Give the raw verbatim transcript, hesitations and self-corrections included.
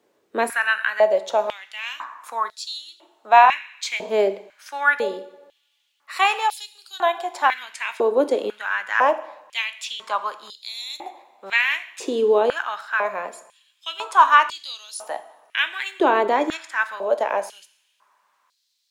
مثلا عدد چهارده، چهارده و چهل، چهل. خیلی ها فکر میکنن که تنها تفاوت این دو عدد در تی دابل ای ان و تی وای آخر هست. خب این تا حدی درسته، اما این دو عدد یک تفاوت اساسی